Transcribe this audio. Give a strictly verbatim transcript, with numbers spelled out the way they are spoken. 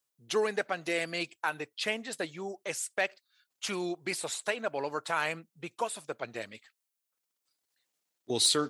during the pandemic and the changes that you expect to be sustainable over time because of the pandemic? Well, cer-